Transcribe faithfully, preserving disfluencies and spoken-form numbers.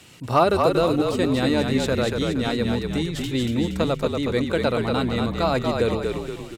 ಭಾರತದ ಮುಖ್ಯ ನ್ಯಾಯಾಧೀಶರಾಗಿ ನ್ಯಾಯಮೂರ್ತಿ ಶ್ರೀ ನೂಥಲಪತಿ ವೆಂಕಟರಮಣ ನೇಮಕ ಆಗಿದ್ದರು.